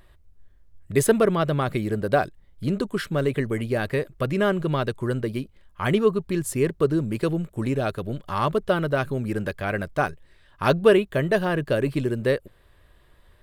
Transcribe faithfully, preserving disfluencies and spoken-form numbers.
December மாதமாக இருந்ததால், இந்து குஷ் மலைகள் வழியாக பதினான்கு மாத குழந்தையை அணிவகுப்பில் சேர்ப்பது மிகவும் குளிராகவும் ஆபத்தானதாகவும் இருந்த காரணத்தால் அக்பரை கண்டஹாருக்கு அருகில் இருந்த.